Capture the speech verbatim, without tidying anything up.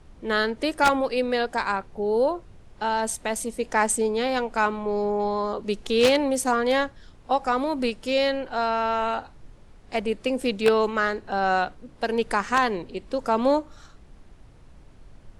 Nanti kamu email ke aku uh, spesifikasinya yang kamu bikin. Misalnya, oh kamu bikin uh, editing video man, uh, pernikahan, itu kamu